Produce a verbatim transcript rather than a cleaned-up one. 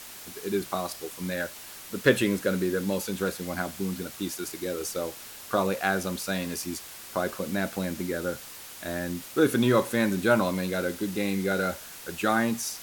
it is possible from there. The pitching is going to be the most interesting one, how Boone's going to piece this together. So probably, as I'm saying, is he's probably putting that plan together. And really for New York fans in general, I mean, you got a good game. You got a, a Giants